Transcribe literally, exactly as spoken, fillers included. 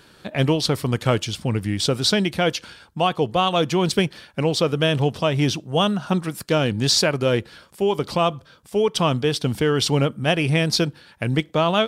and also from the coach's point of view. So the senior coach, Michael Barlow, joins me, and also the man who'll play his one hundredth game this Saturday for the club, four-time best and fairest winner, Matty Hansen, and Mick Barlow.